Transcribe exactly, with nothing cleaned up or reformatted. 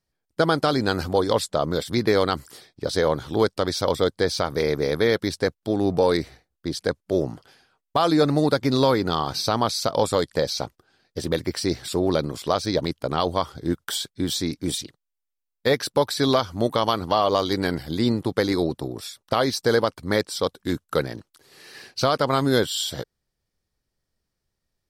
Tämän talinan voi ostaa myös videona, ja se on luettavissa osoitteessa double-u double-u double-u piste puluboy piste pum. Paljon muutakin loinaa samassa osoitteessa, esimerkiksi suulennuslasi ja mittanauha yksi yhdeksänkymmentäyhdeksän. Xboxilla mukavan vaarallinen lintupeliuutuus, Taistelevat metsot ykkönen. Saatavana myös